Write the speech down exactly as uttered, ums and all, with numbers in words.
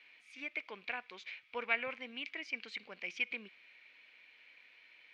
siete contratos por valor de mil trescientos cincuenta y siete millones